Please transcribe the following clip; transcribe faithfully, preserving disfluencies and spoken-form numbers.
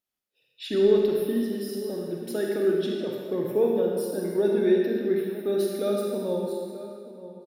She wrote a thesis on the psychology of performance and graduated with first class honors.